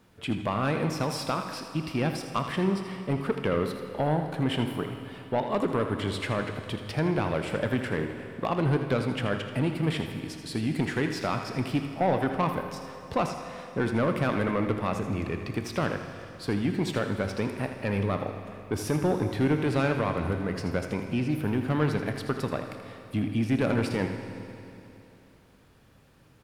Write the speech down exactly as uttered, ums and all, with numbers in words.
You buy and sell stocks, E T Fs, options, and cryptos, all commission-free. While other brokerages charge up to ten dollars for every trade, Robinhood doesn't charge any commission fees, so you can trade stocks and keep all of your profits. Plus, there's no account minimum deposit needed to get started, so you can start investing at any level. The simple, intuitive design of Robinhood makes investing easy for newcomers and experts alike. View easy to understand